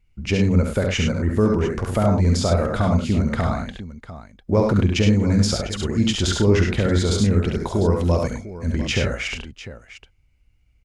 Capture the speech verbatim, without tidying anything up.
genuine affection that reverberate profoundly inside our common humankind. Welcome to Genuine Insights, where each disclosure carries us nearer to the core of loving and be cherished.